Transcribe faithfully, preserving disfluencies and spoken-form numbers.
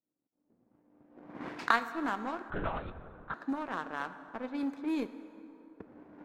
Aeth hwnna mor gloi ac mor araf ar yr un pryd.